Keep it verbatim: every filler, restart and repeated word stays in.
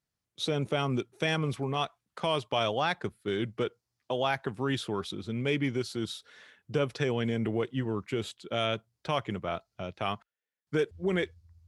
Sen found that famines were not caused by a lack of food, but a lack of resources. And maybe this is dovetailing into what you were just uh, talking about, uh, Tom, that when it